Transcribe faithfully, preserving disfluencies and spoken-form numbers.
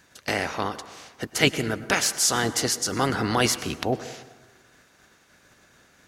Earhart had taken the best scientists among her mice people